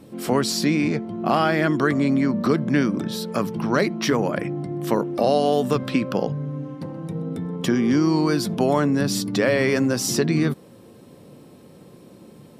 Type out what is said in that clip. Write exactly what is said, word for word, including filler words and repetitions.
For see, I am bringing you good news of great joy for all the people. To you is born this day in the city of